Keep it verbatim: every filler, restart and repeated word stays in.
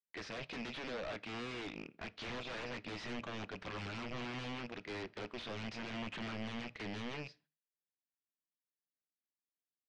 Que sabes que el dicho lo- aquí, aquí en otra vez, aquí dicen como que por lo menos una niña, porque creo que usualmente salen mucho más niños que niñas.